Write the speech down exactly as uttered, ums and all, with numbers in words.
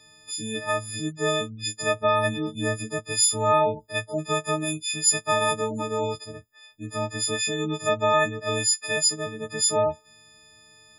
Se acidente, trabalho e a vida pessoal é completamente separada uma da outra. Então a pessoa chega no trabalho, ela esquece da vida pessoal.